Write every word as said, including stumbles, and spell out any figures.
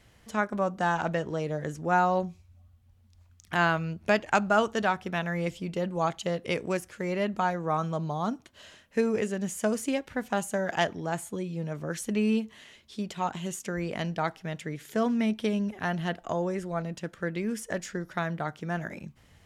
Talk about that a bit later as well. Um, but about the documentary, if you did watch it, it was created by Ron Lamont, who is an associate professor at Lesley University. He taught history and documentary filmmaking and had always wanted to produce a true crime documentary.